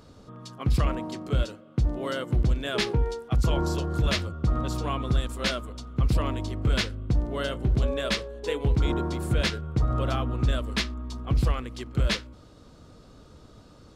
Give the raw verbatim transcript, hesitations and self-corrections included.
I'm trying to get better, wherever, whenever. I talk so clever, that's Ramaland forever. I'm trying to get better, wherever, whenever. They want me to be fettered, but I will never. I'm trying to get better.